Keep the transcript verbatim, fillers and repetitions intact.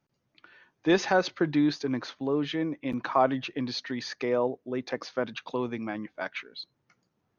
This has produced an explosion in cottage industry scale latex fetish clothing manufacturers.